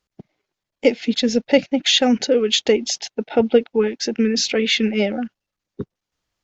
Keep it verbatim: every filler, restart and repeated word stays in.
It features a picnic shelter which dates to the Public Works Administration era.